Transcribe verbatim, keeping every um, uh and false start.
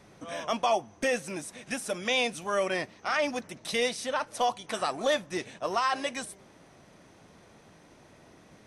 I'm about business. This a man's world, and I ain't with the kid shit. I talk it cause I lived it. A lot of niggas